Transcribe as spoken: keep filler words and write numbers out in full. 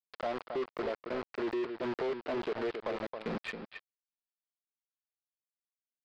concrete production three D printed and generate format functions.